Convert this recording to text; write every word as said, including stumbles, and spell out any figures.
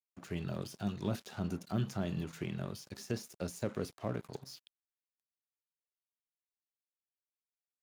neutrinos and left-handed antineutrinos exist as separate particles.